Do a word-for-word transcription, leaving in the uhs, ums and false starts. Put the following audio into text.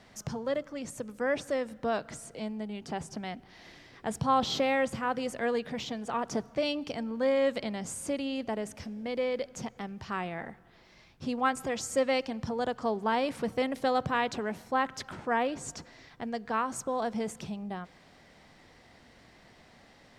politically subversive books in the New Testament, as Paul shares how these early Christians ought to think and live in a city that is committed to empire. He wants their civic and political life within Philippi to reflect Christ and the gospel of his kingdom.